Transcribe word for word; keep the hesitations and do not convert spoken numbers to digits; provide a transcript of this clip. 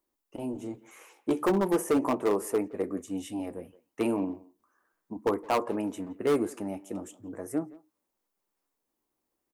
Entendi. E como você encontrou o seu emprego de engenheiro aí? Tem um, um portal também de empregos, que nem aqui no, no Brasil?